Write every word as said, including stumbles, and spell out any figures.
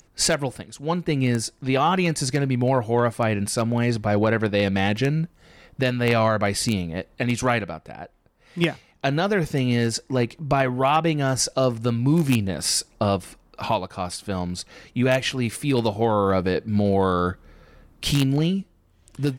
several things. One thing is the audience is going to be more horrified in some ways by whatever they imagine than they are by seeing it. And he's right about that. Yeah. Another thing is, like, by robbing us of the moviness of Holocaust films, you actually feel the horror of it more keenly. The